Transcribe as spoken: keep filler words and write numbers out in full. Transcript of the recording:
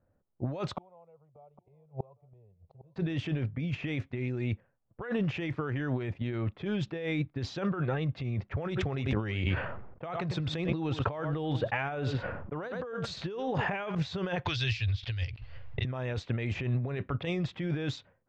What's going on, everybody, and welcome in to this edition of Be Shafe Daily. Brendan Schaefer here with you, Tuesday, December nineteenth, twenty twenty-three. Talking some Saint Louis Cardinals as the Redbirds still have some acquisitions to make, in my estimation, when it pertains to this